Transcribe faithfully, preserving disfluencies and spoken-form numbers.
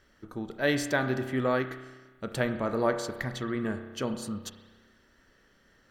called A standard if you like, obtained by the likes of Katarina Johnson.